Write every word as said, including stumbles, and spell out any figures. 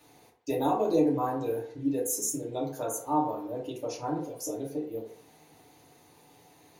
Der Name der Gemeinde Niederzissen im Landkreis Ahrweiler geht wahrscheinlich auf seine Verehrung.